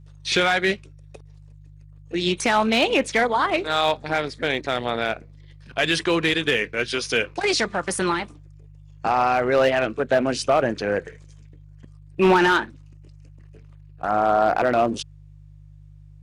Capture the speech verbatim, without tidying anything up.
Should I be? Well, you tell me. It's your life. No, I haven't spent any time on that. I just go day to day. That's just it. What is your purpose in life? Uh, I really haven't put that much thought into it. Why not? Uh, I don't know. I'm just